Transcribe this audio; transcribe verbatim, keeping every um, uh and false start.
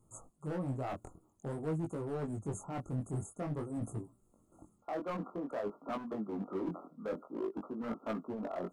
growing up, or was it a role you just happened to stumble into? I don't think I stumbled into it, but it is not something I